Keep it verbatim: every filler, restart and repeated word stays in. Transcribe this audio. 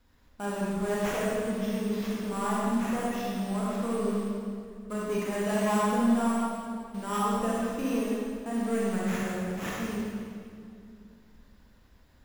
I regret that the Jews took my conception more fully, but because I have them not, not without fear, and bring myself to see.